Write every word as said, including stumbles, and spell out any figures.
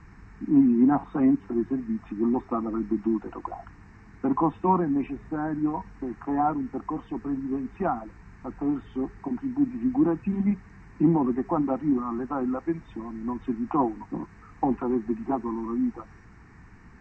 in assenza dei servizi che lo Stato avrebbe dovuto erogare. Per costoro è necessario eh, creare un percorso previdenziale attraverso contributi figurativi, in modo che quando arrivano all'età della pensione non si ritrovino, oltre ad aver dedicato la loro vita